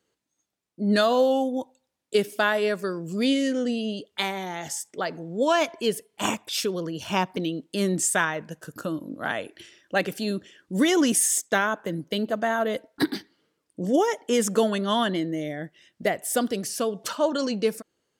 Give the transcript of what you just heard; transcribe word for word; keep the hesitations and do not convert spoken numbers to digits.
know if I ever really asked, like, what is actually happening inside the cocoon, right? Like, if you really stop and think about it, what is going on in there that's something so totally different